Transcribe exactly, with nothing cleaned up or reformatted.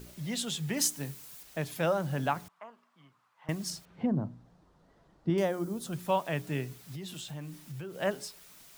Jesus vidste, at faderen havde lagt alt i hans hænder. Det er jo et udtryk for, at Jesus han ved alt.